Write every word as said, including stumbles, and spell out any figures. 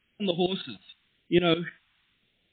on the horses. You know,